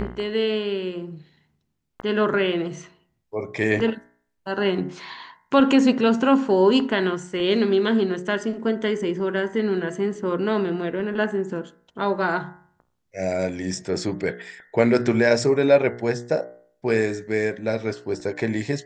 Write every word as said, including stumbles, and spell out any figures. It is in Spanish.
de, de los rehenes, ¿Por de qué? los rehenes. Porque soy claustrofóbica, no sé, no me imagino estar cincuenta y seis horas en un ascensor, no, me muero en el ascensor, ahogada. Ah, listo, súper. Cuando tú le das sobre la respuesta, puedes ver la respuesta que eliges